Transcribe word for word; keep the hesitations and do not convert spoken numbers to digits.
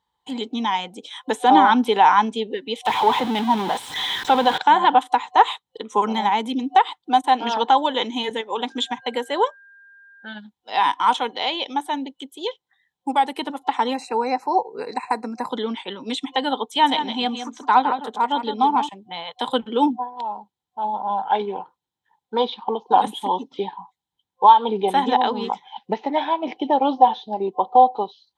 الاتنين عادي، بس أنا آه. عندي لأ، عندي ب بيفتح واحد منهم بس، فبادخّلها إمم. بافتح تحت الفرن آه. العادي من تحت، مثلًا مش آه. باطوّل لإن هي زي ما باقول لك مش محتاجة سِوَى إمم. آآ عشر دقايق مثلًا بالكتير، وبعد كده بافتح عليها الشواية فوق لحد ما تاخد لون حلو، مش محتاجة تغطّيها لإن هي المفروض تتعر تتعرّض للنار عشان تاخد لون. آه، آه، آه، أيوه، ماشي خلاص لأ بس مش كده. هاغطّيها، وأعمل سهلة جنبيهم أوي. بس أنا هاعمل كده رُز عشان البطاطس،